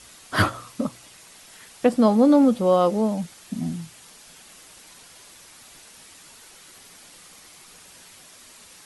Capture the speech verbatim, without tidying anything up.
그래서 너무너무 좋아하고, 음.